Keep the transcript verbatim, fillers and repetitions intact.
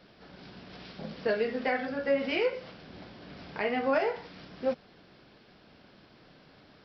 So willst du też, co ty widzisz? A nie boję?